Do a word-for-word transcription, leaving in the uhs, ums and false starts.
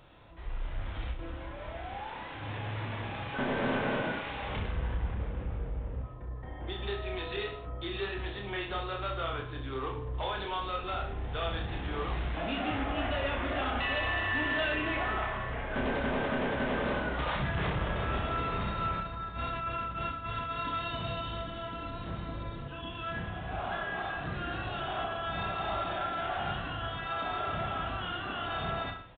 Milletimizi illerimizin meydanlarına davet ediyorum. Havalimanlarına davet ediyorum. Bizim burada yapacağımız burada ölmek.